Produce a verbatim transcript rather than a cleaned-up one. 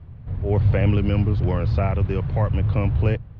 Four family members were inside of the apartment complex.